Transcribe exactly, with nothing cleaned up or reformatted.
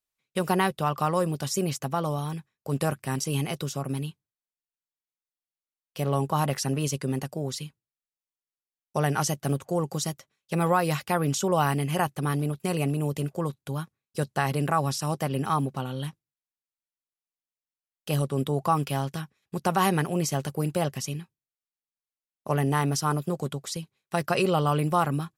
jonka näyttö alkaa loimuta sinistä valoaan, kun törkkään siihen etusormeni. Kello on kahdeksan viisikymmentäkuusi. Olen asettanut kulkuset ja Mariah Careyn suloäänen herättämään minut neljän minuutin kuluttua, jotta ehdin rauhassa hotellin aamupalalle. Keho tuntuu kankealta, mutta vähemmän uniselta kuin pelkäsin. Olen näemmä saanut nukutuksi, vaikka illalla olin varma,